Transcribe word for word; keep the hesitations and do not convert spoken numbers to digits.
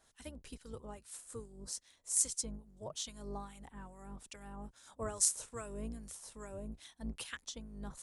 I think people look like fools, sitting watching a line hour after hour, or else throwing and throwing and catching nothing.